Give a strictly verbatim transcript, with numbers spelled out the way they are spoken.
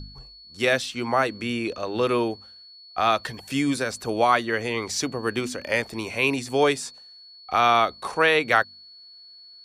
yes, you might be a little uh, confused as to why you're hearing super producer Anthony Haney's voice. Uh, Craig got